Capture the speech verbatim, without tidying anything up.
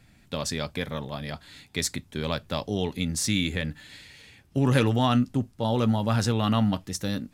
asiaa kerrallaan ja keskittyy ja laittaa all in siihen. Urheilu vaan tuppaa olemaan vähän sellainen ammattista.